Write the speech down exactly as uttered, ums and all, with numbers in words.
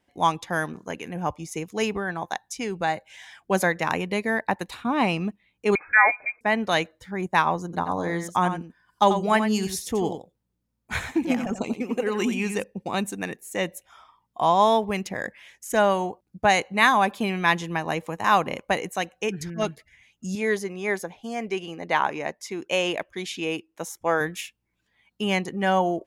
long term, like it'll help you save labor and all that too, but was our Dahlia digger. At the time, it would spend like three thousand dollars on a, a one-use tool. tool. Yeah, because like you literally use it once and then it sits all winter. So, but now I can't even imagine my life without it. But it's like it mm-hmm. took years and years of hand digging the Dahlia to A, appreciate the splurge and know